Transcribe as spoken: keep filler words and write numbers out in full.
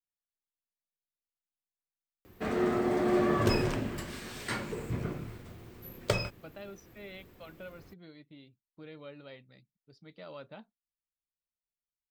पता है उस पे एक कंट्रोवर्सी भी हुई थी पूरे वर्ल्ड वाइड में। उसमें क्या हुआ था